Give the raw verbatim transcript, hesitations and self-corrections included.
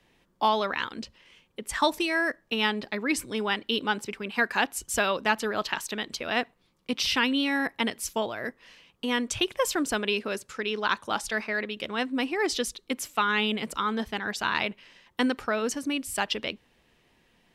all around. It's healthier, and I recently went eight months between haircuts, so that's a real testament to it. It's shinier and it's fuller. And take this from somebody who has pretty lackluster hair to begin with. My hair is just, it's fine. It's on the thinner side. And the Prose has made such a big